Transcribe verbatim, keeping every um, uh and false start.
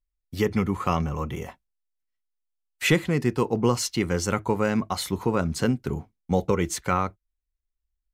jednoduchá melodie. Všechny tyto oblasti ve zrakovém a sluchovém centru, motorická,